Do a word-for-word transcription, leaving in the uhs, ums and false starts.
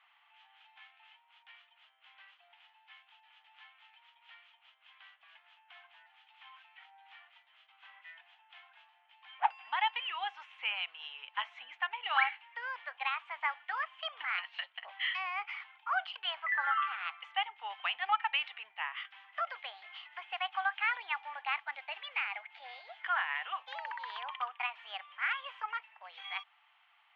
Maravilhoso, Semi. Assim está melhor. Tudo graças ao doce mágico. Ah, onde devo colocar? Espere um pouco, ainda não acabei de pintar. Tudo bem, você vai colocá-lo em algum lugar quando terminar, ok? Claro. E eu vou trazer mais uma coisa.